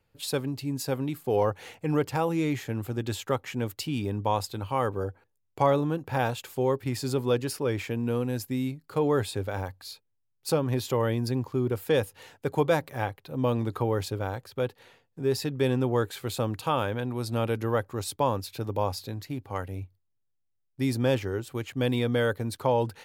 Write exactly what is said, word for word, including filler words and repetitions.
seventeen seventy-four, in retaliation for the destruction of tea in Boston Harbor, Parliament passed four pieces of legislation known as the Coercive Acts. Some historians include a fifth, the Quebec Act, among the Coercive Acts, but this had been in the works for some time and was not a direct response to the Boston Tea Party. These measures, which many Americans called